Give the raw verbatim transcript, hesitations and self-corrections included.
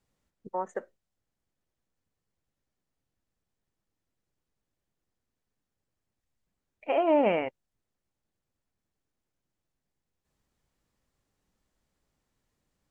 Nossa, é.